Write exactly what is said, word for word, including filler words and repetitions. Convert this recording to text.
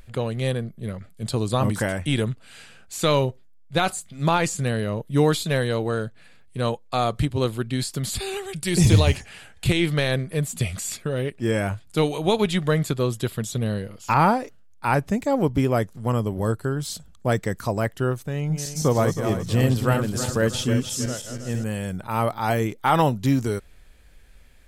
going in and, you know, until the zombies okay. eat them. So that's my scenario. Your scenario where, you know, uh, people have reduced them reduced to like caveman instincts, right? Yeah. So what would you bring to those different scenarios? I I think I would be like one of the workers, like a collector of things. So like if Jen's running the spreadsheets, and then I, I I don't do the